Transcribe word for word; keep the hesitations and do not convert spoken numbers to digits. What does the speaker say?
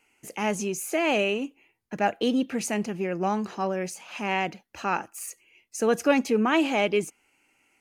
As you say, about eighty percent of your long haulers had POTS. So what's going through my head is